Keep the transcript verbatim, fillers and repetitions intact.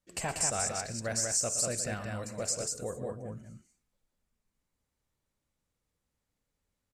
capsized and rests upside down northwest of Fort Morgan.